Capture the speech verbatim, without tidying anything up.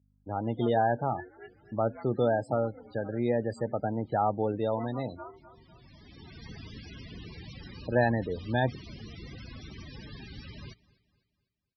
नहाने के लिए आया था, बट तू तो ऐसा चढ़ रही है जैसे पता नहीं क्या बोल दिया हो मैंने। रहने दे, मैं